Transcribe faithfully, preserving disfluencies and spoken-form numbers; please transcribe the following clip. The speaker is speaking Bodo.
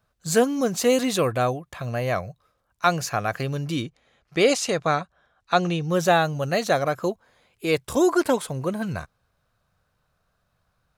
जों मोनसे रिसर्टआव थांनायाव आं सानाखैमोन दि बे शेफआ आंनि मोजां मोन्नाय जाग्राखौ एथ' गोथाव संगोन होनना।